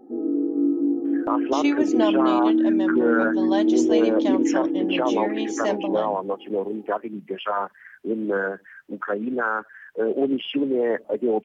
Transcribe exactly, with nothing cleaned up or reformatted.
She was nominated a member of the Legislative Council in Nigéria Sembla.